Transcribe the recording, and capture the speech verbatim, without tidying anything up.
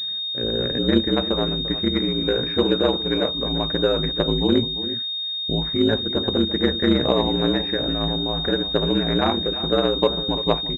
آه، ان انت مثلا تسيبي الشغل ده وتقولي لا ده هما كده بيستغلوني. وفي ناس بتاخد الاتجاه التاني، اه هما ماشي انا هما كده بيستغلوني اي نعم، بس ده برضه في مصلحتي.